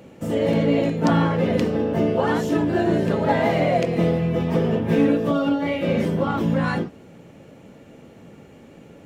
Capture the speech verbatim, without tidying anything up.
City parties wash your blues away. The beautiful ladies walk right